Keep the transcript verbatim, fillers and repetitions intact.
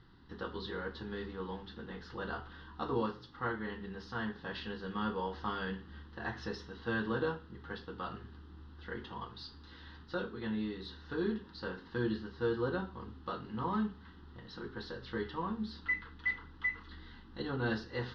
the double zero to move you along to the next letter. Otherwise it's programmed in the same fashion as a mobile phone. To access the third letter, you press the button three times. So we're going to use food, so food is the third letter on button nine, and so we press that three times, and you'll notice F